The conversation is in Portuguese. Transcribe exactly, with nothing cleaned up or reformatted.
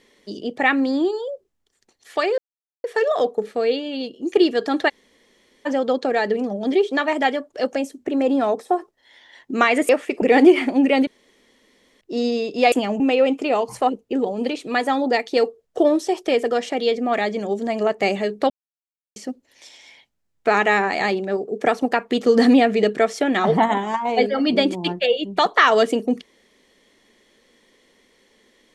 E, e para mim foi, foi louco, foi incrível. Tanto é fazer o doutorado em Londres. Na verdade, eu, eu penso primeiro em Oxford, mas assim, eu fico grande, um grande... E, e assim, é um meio entre Oxford e Londres, mas é um lugar que eu com certeza gostaria de morar de novo na Inglaterra. Eu tô isso para aí meu, o próximo capítulo da minha vida profissional. Ai, mas eu me identifiquei nossa. total, assim, com